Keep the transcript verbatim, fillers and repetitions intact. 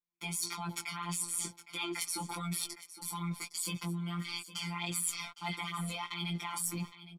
des Podcasts Denkzukunft vom Sepuner Kreis. Heute haben wir einen Gast mit